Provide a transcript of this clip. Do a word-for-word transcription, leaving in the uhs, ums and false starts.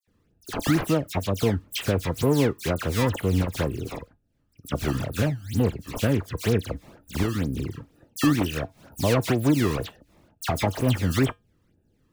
Типа, а потом чай попробовал и оказалось, что он не отвалился. Например, да, может представить такое там в южном мире. Или же молоко вылилось, а под солнцем вы